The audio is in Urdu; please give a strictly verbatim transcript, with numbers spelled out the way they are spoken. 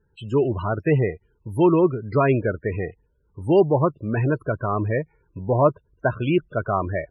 جو ابھارتے ہیں وہ لوگ ڈرائنگ کرتے ہیں۔ وہ بہت محنت کا کام ہے، بہت تخلیق کا کام ہے۔